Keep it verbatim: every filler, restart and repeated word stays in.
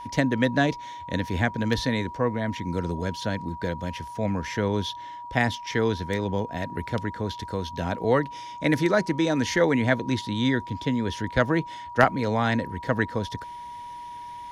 ten to midnight. And if you happen to miss any of the programs, you can go to the website. We've got a bunch of former shows, past shows available at recovery coast to coast dot org. And if you'd like to be on the show and you have at least a year continuous recovery, drop me a line at recovery coast to coast.